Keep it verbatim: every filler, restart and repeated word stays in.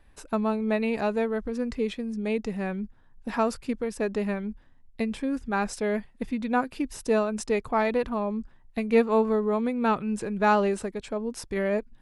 Among many other representations made to him, the housekeeper said to him, "In truth, master, if you do not keep still and stay quiet at home, and give over roaming mountains and valleys like a troubled spirit,